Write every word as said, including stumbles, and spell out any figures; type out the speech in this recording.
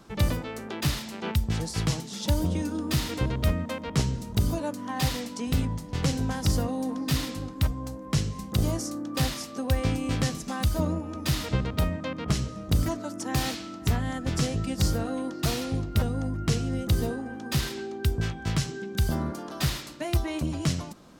Just want to show you what I'm hiding deep in my soul. Yes, that's the way, that's my goal. Got no time, time to take it slow. Oh, no, baby, no. Baby,